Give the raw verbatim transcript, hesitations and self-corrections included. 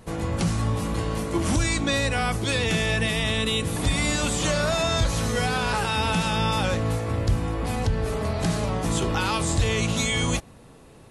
We made our bed and it feels just right. So I'll stay here with